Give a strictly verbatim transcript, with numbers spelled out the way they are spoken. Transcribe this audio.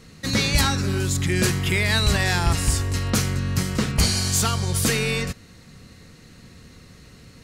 And the others could care less. Some will say